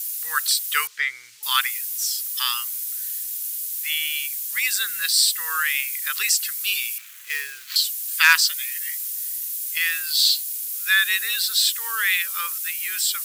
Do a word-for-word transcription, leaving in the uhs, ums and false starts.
sports doping audience. Um, the reason this story, at least to me, is fascinating is that it is a story of the use of